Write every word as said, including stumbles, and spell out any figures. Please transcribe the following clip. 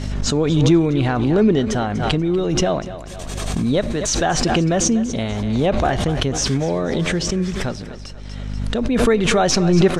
So what you do when you have limited time can be really telling. Yep, it's spastic and messy, and yep, I think it's more interesting because of it. Don't be afraid to try something different.